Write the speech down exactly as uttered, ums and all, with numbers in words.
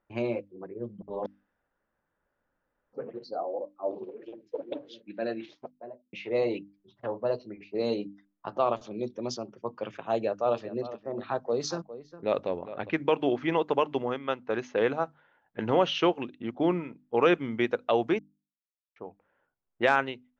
نهائي ويفضل او او في بلدي، بالك مش رايق، لو بالك مش رايق هتعرف ان انت مثلا تفكر في حاجه، هتعرف ان انت تعمل حاجه كويسه. لا طبعا اكيد برضو. وفي نقطه برضو مهمه انت لسه قايلها، ان هو الشغل يكون قريب من بيتك او بيت الشغل. يعني